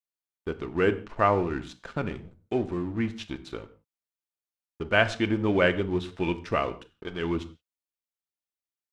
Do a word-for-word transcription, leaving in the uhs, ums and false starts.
that the red prowler's cunning overreached itself. The basket in the wagon was full of trout, and there was